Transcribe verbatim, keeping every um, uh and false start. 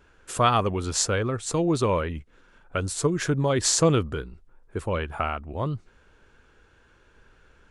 Father was a sailor, so was I, and so should my son have been, if I'd had one.